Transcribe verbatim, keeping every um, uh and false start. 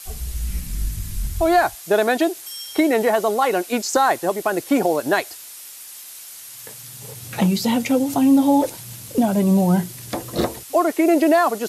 Oh yeah, did I mention? Key Ninja has a light on each side to help you find the keyhole at night. I used to have trouble finding the hole. Not anymore. Order Key Ninja now for just